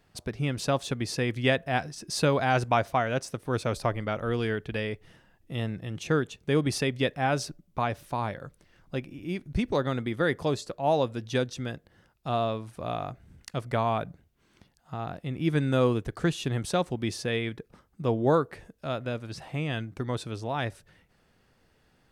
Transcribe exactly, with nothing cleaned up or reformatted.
but he himself shall be saved, yet as, so as by fire. That's the verse I was talking about earlier today in, in church. They will be saved, yet as by fire. Like e- people are going to be very close to all of the judgment of uh, of God. Uh, and even though that the Christian himself will be saved, the work uh, of his hand through most of his life